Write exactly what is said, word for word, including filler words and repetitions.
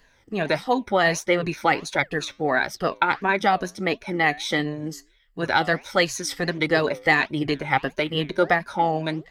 you know, the hope was they would be flight instructors for us. But I, my job was to make connections with other places for them to go if that needed to happen. If they needed to go back home and